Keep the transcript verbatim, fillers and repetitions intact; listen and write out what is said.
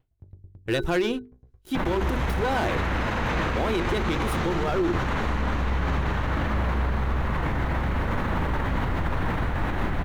referee C বলটো থুৱাই মই এতিয়া সেইটো চুব নোৱাৰো